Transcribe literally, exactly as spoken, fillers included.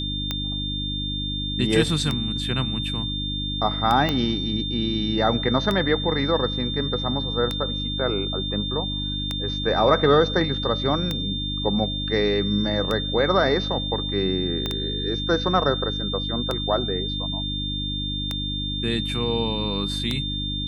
De hecho, es... eso se menciona mucho. Ajá, y, y, y aunque no se me había ocurrido recién que empezamos a hacer esta visita al, al templo, este, ahora que veo esta ilustración, como que me recuerda a eso, porque esta es una representación tal cual de eso, ¿no? De hecho, sí.